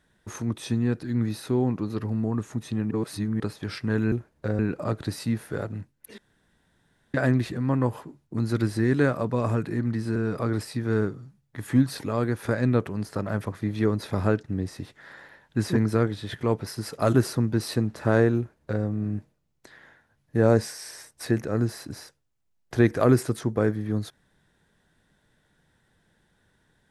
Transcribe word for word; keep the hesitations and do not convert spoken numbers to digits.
funktioniert irgendwie so und unsere Hormone funktionieren auch irgendwie, dass wir schnell äh, aggressiv werden. Ja, eigentlich immer noch unsere Seele, aber halt eben diese aggressive Gefühlslage verändert uns dann einfach, wie wir uns verhalten mäßig. Deswegen sage ich, ich glaube, es ist alles so ein bisschen Teil, ähm, ja, es zählt alles, es trägt alles dazu bei, wie wir uns